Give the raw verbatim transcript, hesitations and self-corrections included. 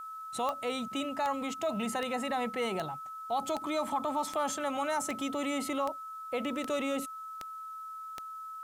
So এই তিন carbon বিশিষ্ট গ্লিসারিক অ্যাসিড আমি পেয়ে গেলাম। অচক্রিয় ফটোফসফোরাইলেশনে মনে আছে কি তৈরি হয়েছিল? এটিপি তৈরি হয়েছিল।